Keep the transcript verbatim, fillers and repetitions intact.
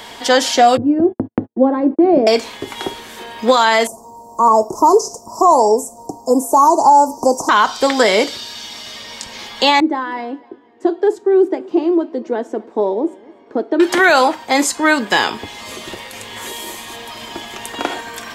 just showed you, what I did was I punched holes inside of the top, the lid, and I took the screws that came with the dresser pulls, put them through, and screwed them.